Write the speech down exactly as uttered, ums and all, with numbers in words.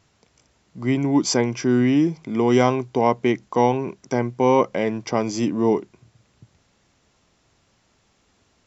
Greenwood Sanctuary Loyang Tua Pek Kong Temple and Transit Road